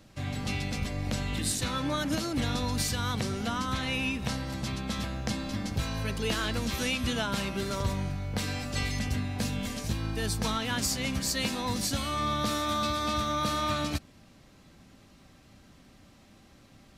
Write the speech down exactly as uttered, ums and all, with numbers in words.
To someone who knows I'm alive, frankly I don't think that I belong. That's why I sing the same old song.